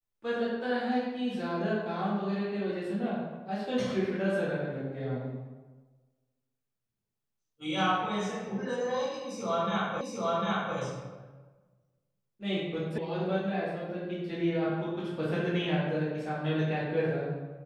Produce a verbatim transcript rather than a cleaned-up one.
पर लगता है कि ज़्यादा काम वगैरह की वजह से ना आजकल चिड़चिड़ा सा रहने लग गया हूँ। तो ये आपको ऐसे खुद लग रहा है कि किसी और ने आपको ऐसा नहीं, खुद से बहुत बार ना ऐसा होता है कि चलिए आपको कुछ पसंद नहीं आता है कि सामने वाला क्या कर रहा है।